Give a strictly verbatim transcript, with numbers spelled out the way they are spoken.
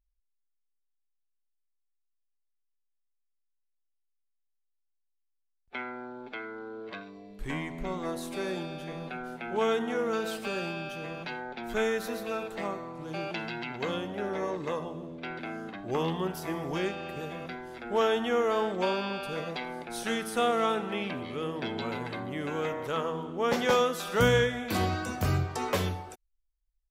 People are stranger when you're a stranger. Faces look ugly when you're alone. Women seem wicked when you're unwanted. Streets are uneven when you are down. When you're strange